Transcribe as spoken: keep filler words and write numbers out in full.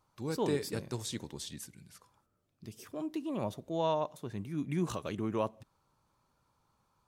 どうやってやってほしいことを指示するんですか？で、基本的にはそこはそうですね、流、流派がいろいろあって、